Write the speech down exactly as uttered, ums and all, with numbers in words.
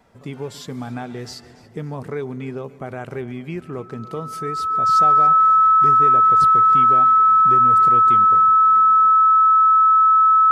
Activos semanales hemos reunido para revivir lo que entonces pasaba desde la perspectiva de nuestro tiempo.